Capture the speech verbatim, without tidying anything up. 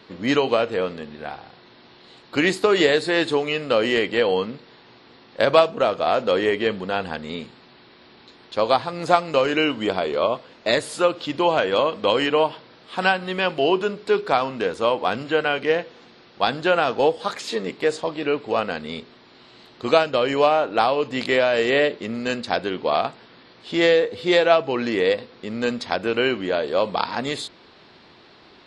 위로가 되었느니라. 그리스도 예수의 종인 너희에게 온 에바브라가 너희에게 문안하니 저가 항상 너희를 위하여 애써 기도하여 너희로 하나님의 모든 뜻 가운데서 완전하게 완전하고 확신 있게 서기를 구하나니 그가 너희와 라오디게아에 있는 자들과 히에, 히에라볼리에 있는 자들을 위하여 많이